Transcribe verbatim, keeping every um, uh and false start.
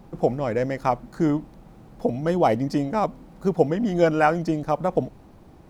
ผมหน่อยได้ไหมครับคือผมไม่ไหวจริงๆครับคือผมไม่มีเงินแล้วจริงๆครับถ้าผม